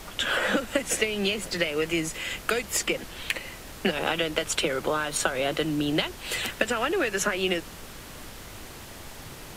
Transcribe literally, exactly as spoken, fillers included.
Staying yesterday with his goat skin. No, I don't. That's terrible. I'm sorry, I didn't mean that. But I wonder where this hyena...